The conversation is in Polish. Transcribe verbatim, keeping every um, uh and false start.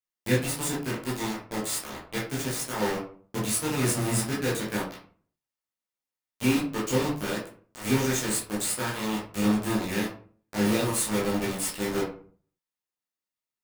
W jaki sposób ten tydzień powstał? Jak to się stało? Bo historia jest niezwykle ciekawa. Jej początek wiąże się z powstaniem w Londynie Aliansu Ewangelickiego